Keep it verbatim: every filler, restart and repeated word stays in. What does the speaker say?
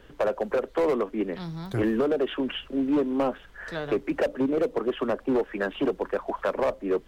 para comprar todos los bienes. Uh-huh. El dólar es un, un bien más, claro, que pica primero porque es un activo financiero, porque ajusta rápido,